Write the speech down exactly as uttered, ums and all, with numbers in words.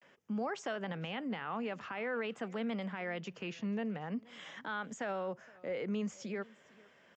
more so than a man now. You have higher rates of women in higher education than men. Um, so it means you're